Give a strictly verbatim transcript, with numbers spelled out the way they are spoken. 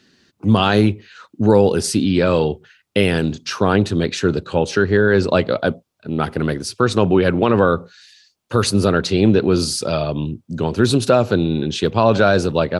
my role as C E O and trying to make sure the culture here is like, I, I'm not going to make this personal, but we had one of our persons on our team that was um, going through some stuff, and, and she apologized of like,